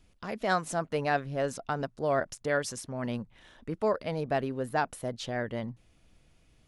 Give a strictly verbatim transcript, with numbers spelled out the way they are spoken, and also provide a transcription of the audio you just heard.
I found something of his on the floor upstairs this morning before anybody was up, said Sheridan.